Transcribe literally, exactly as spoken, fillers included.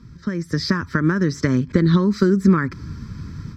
place to shop for Mother's Day than Whole Foods Market.